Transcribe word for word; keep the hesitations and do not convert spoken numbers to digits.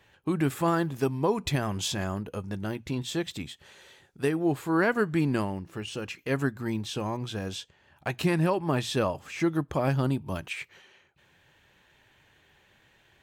who defined the Motown sound of the nineteen sixties. They will forever be known for such evergreen songs as I Can't Help Myself, Sugar Pie Honey Bunch.